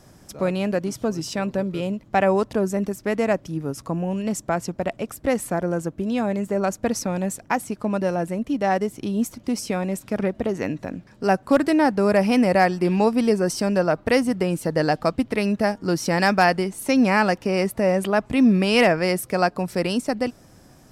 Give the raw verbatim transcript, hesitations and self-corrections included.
poniendo a disposición también para otros entes federativos como un espacio para expresar las opiniones de las personas, así como de las entidades y instituciones que representan. La coordinadora general de movilización de la presidencia de la COP treinta, Luciana Abade, señala que esta es la primera vez que la conferencia del